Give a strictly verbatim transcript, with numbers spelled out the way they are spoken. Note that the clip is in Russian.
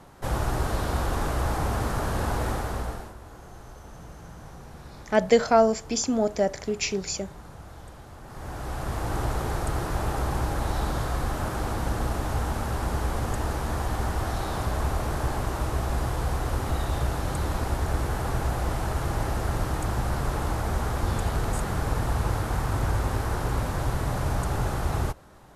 отдыхалов письмо ты отключился.